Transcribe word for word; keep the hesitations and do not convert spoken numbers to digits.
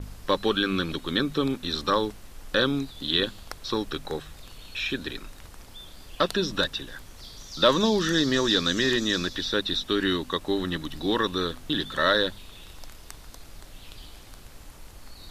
По подлинным документам издал М Е Салтыков-Щедрин. От издателя. Давно уже имел я намерение написать историю какого-нибудь города или края,